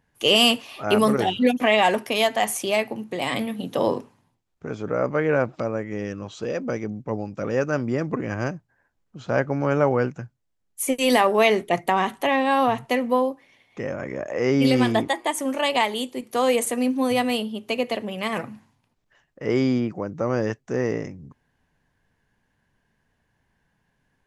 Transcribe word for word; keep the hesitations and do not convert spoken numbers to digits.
¿Qué? Y Ah, pero montabas eso, los regalos que ella te hacía de cumpleaños y todo. pero eso era para que, la- para que, no sé, para que, para montarla ella también, porque ajá, tú sabes cómo es la vuelta. Sí, la vuelta, estabas tragado hasta el bowl Que va, que va. y le Ey, mandaste hasta hacer un regalito y todo y ese mismo día me dijiste que terminaron. ey, cuéntame de este.